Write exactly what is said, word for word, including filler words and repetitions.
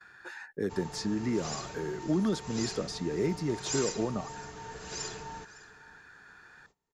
den tidligere øh, udenrigsminister og C I A-direktør under